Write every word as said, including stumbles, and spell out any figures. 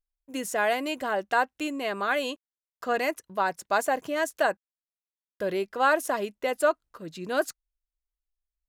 दिसाळ्यांनी घालतात तीं नेमाळीं खरेंच वाचपासारकीं आसतात. तरेकवार साहित्याचो खजिनोच!